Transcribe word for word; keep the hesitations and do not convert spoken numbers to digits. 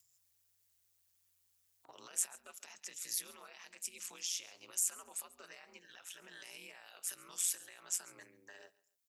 والله ساعات بفتح التلفزيون واي حاجه تيجي في وشي يعني، بس انا بفضل يعني الافلام اللي هي في النص، اللي هي مثلا من